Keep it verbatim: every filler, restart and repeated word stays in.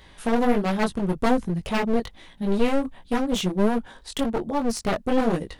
Father and my husband were both in the cabinet, and you, young as you were, stood but one step below it.